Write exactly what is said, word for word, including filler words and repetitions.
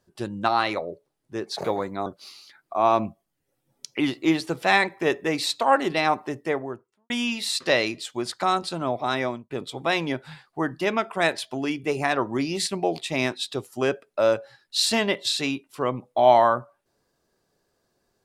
denial that's going on, um, is, is the fact that they started out that there were three states, Wisconsin, Ohio, and Pennsylvania, where Democrats believed they had a reasonable chance to flip a Senate seat from R